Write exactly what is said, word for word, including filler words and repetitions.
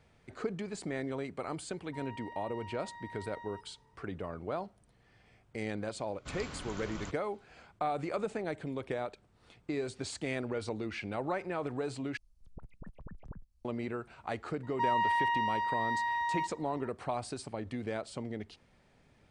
I could do this manually, but I'm simply going to do auto adjust because that works pretty darn well. And that's all it takes. We're ready to go. Uh, the other thing I can look at is the scan resolution. Now, right now, the resolution millimeter, I could go down to fifty microns. It takes it longer to process if I do that, so I'm going to